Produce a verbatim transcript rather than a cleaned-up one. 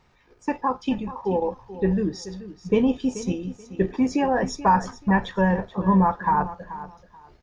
Cette partie du cours de l'Oust bénéficie de plusieurs espaces naturels remarquables.